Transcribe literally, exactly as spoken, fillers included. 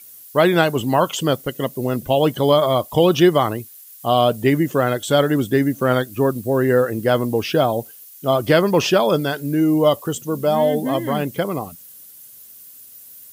Friday night was Mark Smith picking up the win. Paulie uh, Colagiovanni, uh, Davey Franek. Saturday was Davey Franek, Jordan Poirier, and Gavin Bochelle. Uh, Gavin Bochelle in that new uh, Christopher Bell, mm-hmm. uh, Brian Kemenon.